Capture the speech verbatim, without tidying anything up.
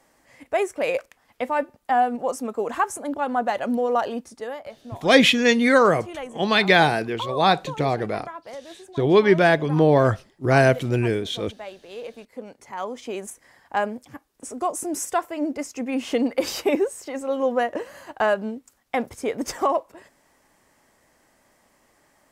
Basically, if I, um, what's it called, have something by my bed, I'm more likely to do it. If not, inflation in Europe. Oh my God, there's oh, a lot to talk about. So we'll be back with more right after the news. So, baby, if you couldn't tell, she's um, got some stuffing distribution issues. She's a little bit um, empty at the top.